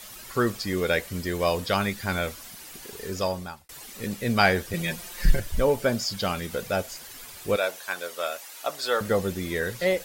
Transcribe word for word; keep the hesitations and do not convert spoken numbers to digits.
prove to you what I can do, while Johnny kind of is all mouth, in, in my opinion. No offense to Johnny, but that's what I've kind of uh, observed over the years. Hey,